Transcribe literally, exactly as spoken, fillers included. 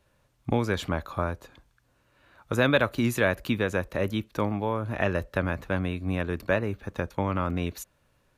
Mózes meghalt. Az ember, aki Izraelt kivezette Egyiptomból, el lett temetve még mielőtt beléphetett volna a nép.